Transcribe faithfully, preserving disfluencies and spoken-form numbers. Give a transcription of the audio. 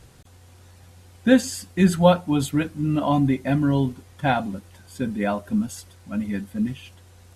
"This is what was written on the emerald tablet," said the alchemist, when he had finished.